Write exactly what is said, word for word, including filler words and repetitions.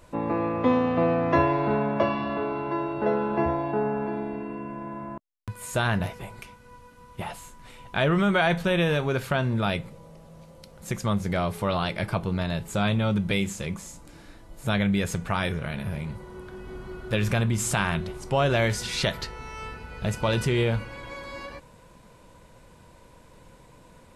Sand, I think. Yes. I remember I played it with a friend like six months ago for like a couple minutes, so I know the basics. It's not gonna be a surprise or anything. There's gonna be sand. Spoilers, shit. I spoil it to you.